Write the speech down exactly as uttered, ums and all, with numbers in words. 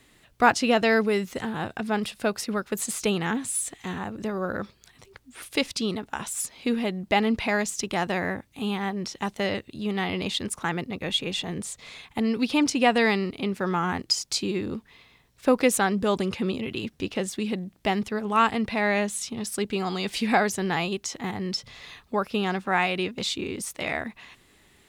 brought together with uh, a bunch of folks who work with Sustain Us. Uh, there were, I think, fifteen of us who had been in Paris together and at the United Nations climate negotiations. And we came together in, in Vermont to focus on building community because we had been through a lot in Paris, you know, sleeping only a few hours a night and working on a variety of issues there.